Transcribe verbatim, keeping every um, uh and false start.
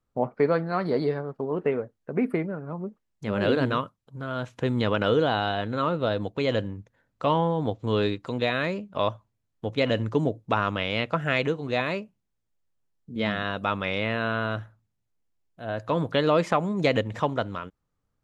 Ủa, phim đó nói dễ gì phụ nữ tiêu rồi, tao biết phim đó mà không biết Nhà bà nói nữ là gì. nó nó phim nhà bà nữ là nó nói về một cái gia đình có một người con gái, ồ, một gia đình của một bà mẹ có hai đứa con gái, Ừ. và bà mẹ ờ, có một cái lối sống gia đình không lành mạnh.